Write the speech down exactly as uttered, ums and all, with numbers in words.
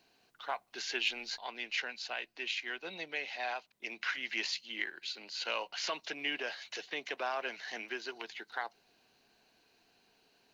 crop decisions on the insurance side this year than they may have in previous years. And so something new to, to think about and, and visit with your crop